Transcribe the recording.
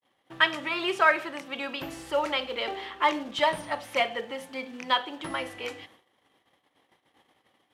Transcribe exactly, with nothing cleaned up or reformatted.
I'm really sorry for this video being so negative. I'm just upset that this did nothing to my skin.